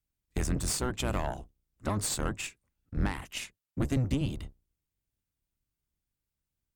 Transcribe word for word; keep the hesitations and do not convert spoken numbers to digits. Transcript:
isn't to search at all. Don't search, match with Indeed.